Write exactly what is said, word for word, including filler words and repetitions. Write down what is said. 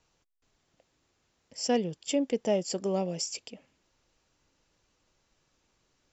салют чем питаются головастики